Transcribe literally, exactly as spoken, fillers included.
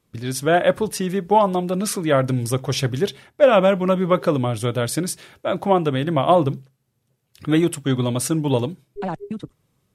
biliriz veya Apple T V bu anlamda nasıl yardımımıza koşabilir? Beraber buna bir bakalım arzu ederseniz. Ben kumandamı elime aldım ve YouTube uygulamasını bulalım. Ayar, YouTube.